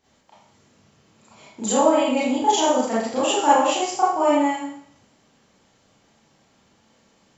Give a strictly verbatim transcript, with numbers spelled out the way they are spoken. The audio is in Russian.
джой верни пожалуйста ты тоже хорошая и спокойная